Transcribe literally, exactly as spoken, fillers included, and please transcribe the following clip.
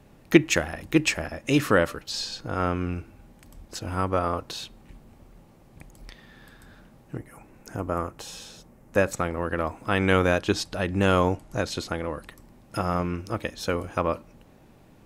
Good try, good try. A for efforts. Um, so how about... Here we go. How about... That's not going to work at all. I know that. Just, I know that's just not going to work. Um, okay, so how about...